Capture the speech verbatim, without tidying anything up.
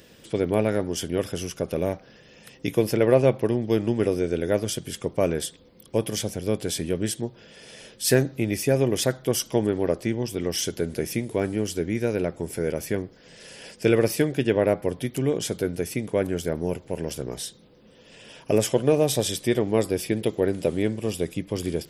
de Málaga, Monseñor Jesús Catalá, y concelebrada por un buen número de delegados episcopales, otros sacerdotes y yo mismo, se han iniciado los actos conmemorativos de los setenta y cinco años de vida de la Confederación, celebración que llevará por título setenta y cinco años de amor por los demás. A las jornadas asistieron más de ciento cuarenta miembros de equipos directivos